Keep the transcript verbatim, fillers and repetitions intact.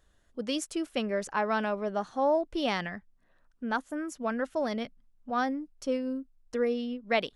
With these two fingers, I run over the whole piano. Nothing's wonderful in it. One, two, three, ready.